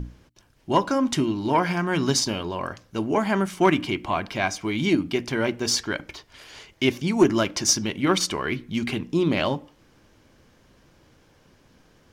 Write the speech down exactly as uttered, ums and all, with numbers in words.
Welcome to Lorehammer Listener Lore, the Warhammer forty K podcast where you get to write the script. If you would like to submit your story, you can email